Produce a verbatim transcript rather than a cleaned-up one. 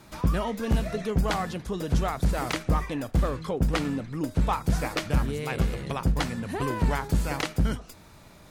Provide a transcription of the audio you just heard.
Now open up the garage and pull the drops out. Rocking the fur coat, bringing the blue fox out. Diamonds yeah. light up the block, bringing the blue rocks out.